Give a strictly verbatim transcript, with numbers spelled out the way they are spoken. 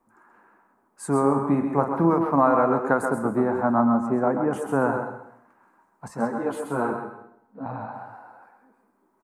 So op die plateau van daai rollercoaster beweeg en dan as jy daai eerste as jy daai eerste uh,